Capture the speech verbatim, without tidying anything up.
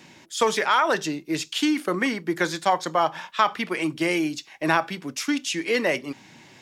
Sociology is key for me because it talks about how people engage and how people treat you in that.